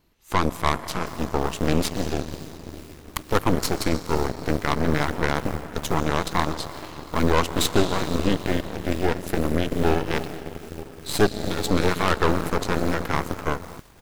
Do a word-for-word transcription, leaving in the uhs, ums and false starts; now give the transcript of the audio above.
for en faktor i vores menneskelighed. Der kommer til at tænke på den gamle mærkverden af Thor Nørtrand, hvor han jo også beskriver en hel del af det her fænomen med, at selv altså når jeg rækker ud for at tage den her kaffekop,